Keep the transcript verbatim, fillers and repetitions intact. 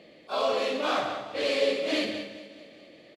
Olimar, Peking.